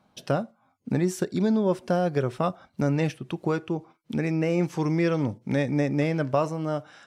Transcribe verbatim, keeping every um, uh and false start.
неща, нали, са именно в тая графа на нещото, което, нали, не е информирано, не, не, не е на база на